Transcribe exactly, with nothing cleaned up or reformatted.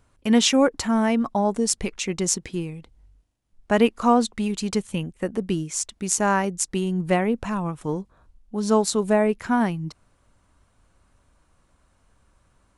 In a short time all this picture disappeared, but it caused Beauty to think that the Beast, besides being very powerful, was also very kind.